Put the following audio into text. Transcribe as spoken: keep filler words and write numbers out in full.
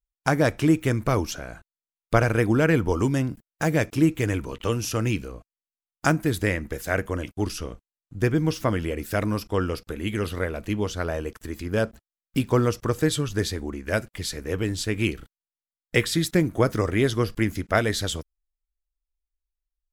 haga clic en pausa. Para regular el volumen, haga clic en el botón sonido. Antes de empezar con el curso, debemos familiarizarnos con los peligros relativos a la electricidad y con los procesos de seguridad que se deben seguir. Existen cuatro riesgos principales asociados.